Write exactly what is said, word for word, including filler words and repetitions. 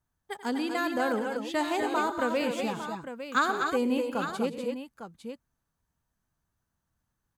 અલીના દળો શહેરમાં પ્રવેશ્યા. આમ તેને કબ્જે